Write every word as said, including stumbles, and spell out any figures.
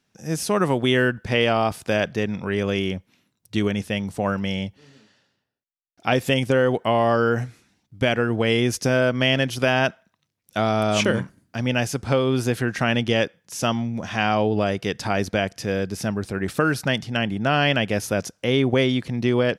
it's sort of a weird payoff that didn't really do anything for me. I think there are better ways to manage that. Um, sure. I mean, I suppose if you're trying to get somehow like it ties back to December thirty-first, nineteen ninety-nine, I guess that's a way you can do it.